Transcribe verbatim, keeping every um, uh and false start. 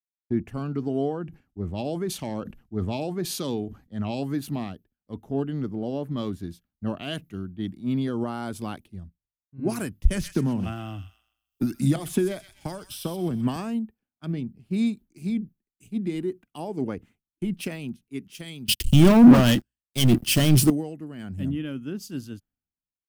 who turned to the Lord with all of his heart, with all of his soul, and all of his might, according to the law of Moses, nor after did any arise like him. Mm. What a testimony. Wow. Y'all see that? Heart, soul, and mind? I mean, he he he did it all the way. He changed. It changed him, right, and it changed the world around him. And, you know, this is a